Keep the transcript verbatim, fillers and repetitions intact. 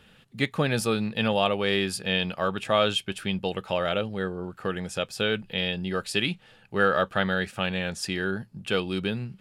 Gitcoin is in, in a lot of ways an arbitrage between Boulder, Colorado, where we're recording this episode, and New York City, where our primary financier, Joe Lubin,